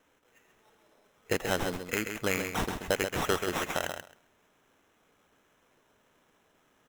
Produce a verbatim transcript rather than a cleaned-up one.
It has an eight-lane synthetic surface track.